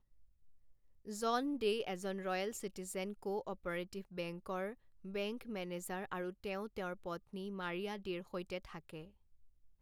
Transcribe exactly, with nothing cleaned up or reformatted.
জন day এজন royal citizen কো operative বেংকৰ bank manager আৰু তেওঁ তেওঁৰ পত্নী মাৰিয়া ডেৰ সৈতে থাকে।